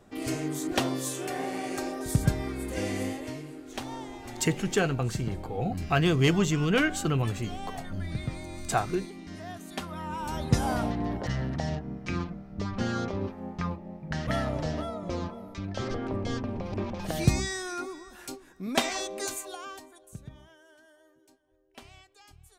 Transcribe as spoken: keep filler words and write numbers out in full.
재출제하는 방식이 있고 음. 아니면 외부 지문을 쓰는 방식이 있고 음. 자, 그